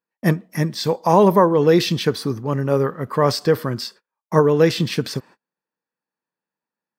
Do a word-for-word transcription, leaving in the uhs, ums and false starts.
And, and so all of our relationships with one another across difference are relationships of